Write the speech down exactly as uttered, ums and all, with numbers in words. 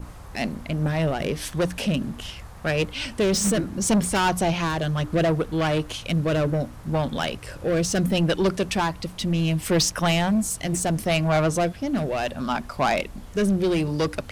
in, in my life with kink, right? There's some some thoughts I had on like what I would like and what I won't won't like, or something that looked attractive to me in first glance, and something where I was like, you know what, I'm not quite, doesn't really look